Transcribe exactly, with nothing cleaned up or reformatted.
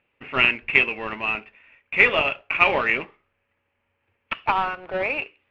friend, Kayla Wernemont. Kayla, how are you? I'm great.